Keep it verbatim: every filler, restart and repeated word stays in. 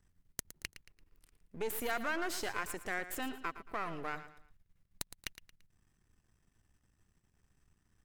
Besiaba no hyɛ asetarten akokɔangwa.